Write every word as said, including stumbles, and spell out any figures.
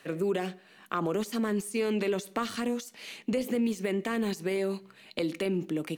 verdura, amorosa mansión de los pájaros, desde mis ventanas veo el templo que